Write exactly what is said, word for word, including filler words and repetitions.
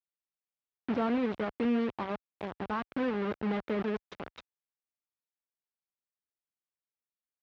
Johnny is dropping me off at Vassar Methodist Church.